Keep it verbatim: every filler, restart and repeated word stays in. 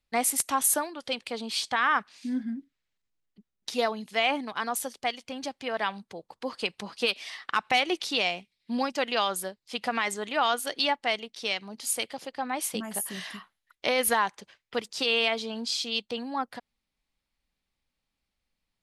nessa estação do tempo que a gente está, Uhum. que é o inverno, a nossa pele tende a piorar um pouco. Por quê? Porque a pele que é muito oleosa fica mais oleosa e a pele que é muito seca fica mais Mais seca. seca. Exato, porque a gente tem uma